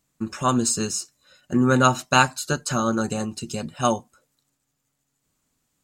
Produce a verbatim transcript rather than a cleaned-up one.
promises and went off back to the town again to get help.